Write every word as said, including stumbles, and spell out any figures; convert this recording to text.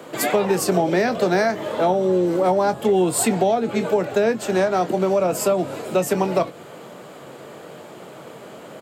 Participando desse momento, né? É um, é um ato simbólico importante, né? Na comemoração da Semana da